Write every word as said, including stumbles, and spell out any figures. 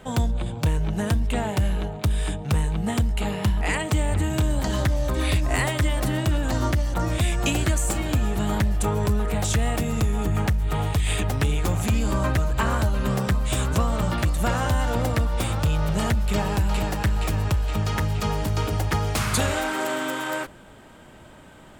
Mennem kell, mennem kell. Egyedül, egyedül, így a szívem túl keserű. Még a viharban állok, valakit várok, hinnem kell. Több,